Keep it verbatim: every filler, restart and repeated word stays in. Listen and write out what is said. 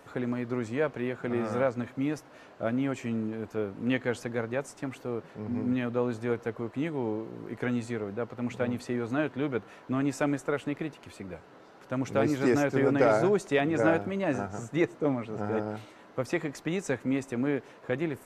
Приехали мои друзья, приехали ага. из разных мест. Они очень, это, мне кажется, гордятся тем, что угу. мне удалось сделать такую книгу, экранизировать, да, потому что угу. они все ее знают, любят, но они самые страшные критики всегда. Потому что они же знают ее наизусть, да. и они да. знают меня ага. с детства, можно сказать. Ага. Во всех экспедициях вместе мы ходили